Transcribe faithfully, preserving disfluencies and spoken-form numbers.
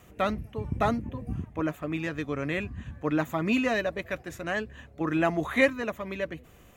tanto, tanto por las familias de Coronel, por la familia de la pesca artesanal, por la mujer de la familia pesquera.